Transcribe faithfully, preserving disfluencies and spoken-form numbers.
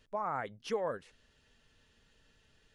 By George!